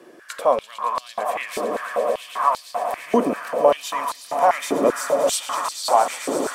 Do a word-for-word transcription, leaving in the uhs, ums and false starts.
tongue round the line of his. Wouldn't, mine seems in comparison, but such is silent.